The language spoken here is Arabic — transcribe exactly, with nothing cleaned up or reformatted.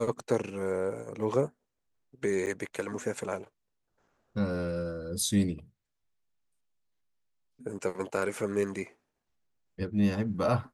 أكتر آه، لغة ب- بيتكلموا فيها في العالم؟ آه صيني. أنت أنت عارفها منين دي؟ يا ابني عيب بقى.